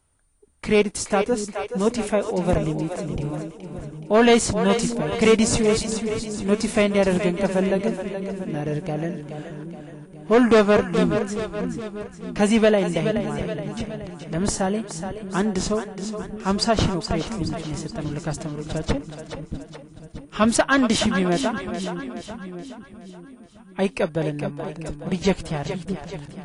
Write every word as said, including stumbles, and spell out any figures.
Credit status notify over limit እንዲሆን always notify credit Suisse notify እንዲያደርገን ከፈለግን እናደርጋለን hold over limit ከዚህ በላይ እንዳይሄድ ማለት ይችላል ለምሳሌ አንድ ሰው ሃምሳ ሺህ ነው ክሬዲት ሊሚት የሰጠነው ለካስተመሮቻችን ሃምሳ አንድ ሺህ ቢመጣ አይቀበልንም ማለት ሪጀክት ያደርጋል